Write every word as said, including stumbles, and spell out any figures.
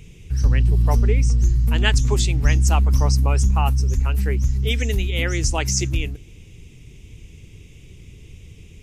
for rental properties, and that's pushing rents up across most parts of the country, even in the areas like Sydney and